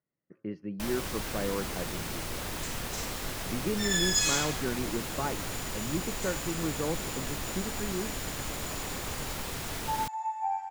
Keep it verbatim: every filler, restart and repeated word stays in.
is the year for prioritizing you. Begin your new smile journey with Byte, and you can start seeing results in just two to three weeks.